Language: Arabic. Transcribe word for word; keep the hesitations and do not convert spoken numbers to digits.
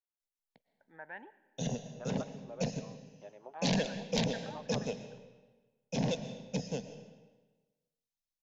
مباني. نعمل مركز مباني اه يعني اه ممكن. ممكن ممكن نقدر.